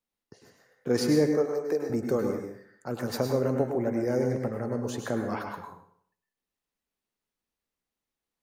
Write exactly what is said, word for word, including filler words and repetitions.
Reside actualmente en Vitoria, alcanzando gran popularidad en el panorama musical vasco.